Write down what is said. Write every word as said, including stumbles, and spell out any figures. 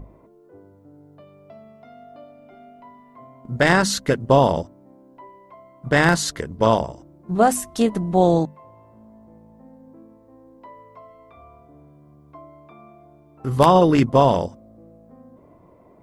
Basketball. Basketball. Баскетбол. Volleyball.